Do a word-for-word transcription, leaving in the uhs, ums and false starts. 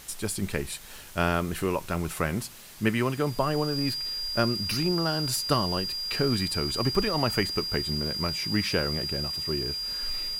just in case, um, if you're locked down with friends. Maybe you want to go and buy one of these um, Dreamland Starlight Cozy Toes. I'll be putting it on my Facebook page in a minute. I'm resharing it again after three years.